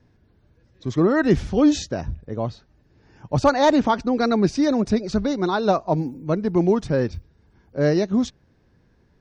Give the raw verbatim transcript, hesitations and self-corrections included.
Så du skal høre det frydsta, ikke også? Og sådan er det faktisk nogle gange, når man siger nogle ting, så ved man aldrig, om hvordan det bliver modtaget. Uh, jeg kan huske,